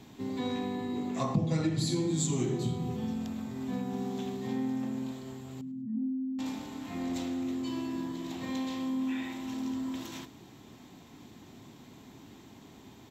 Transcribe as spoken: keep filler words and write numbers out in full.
Apocalipse um, dezoito.